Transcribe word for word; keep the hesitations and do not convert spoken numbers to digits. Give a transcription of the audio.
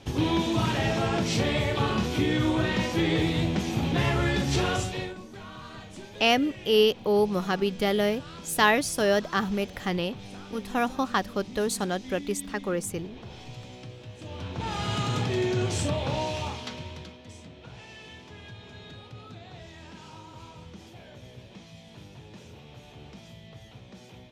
M A অ' মহাবিদ্যালয় sir Syed Ahmed খানে ওঠৰ শ সাতসত্তৰ চনত প্ৰতিষ্ঠা কৰিছিল।